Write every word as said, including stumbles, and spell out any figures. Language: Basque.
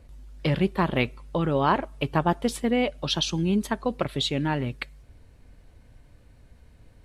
Herritarrek oro har eta batez ere osasungintzako profesionalek.